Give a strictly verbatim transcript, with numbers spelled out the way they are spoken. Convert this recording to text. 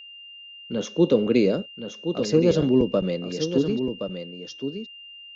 Nascut a Hongria, nascut el seu desenvolupament i estudis